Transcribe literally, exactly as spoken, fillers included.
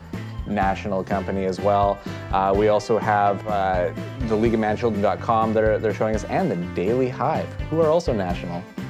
national company as well. Uh, we also have uh, the league of man children dot com that are, they're showing us, and the Daily Hive, who are also national.